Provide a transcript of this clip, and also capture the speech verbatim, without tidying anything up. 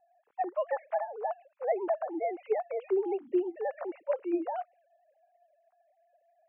En poques paraules, la independència és l'únic vincle que ens pot lligar.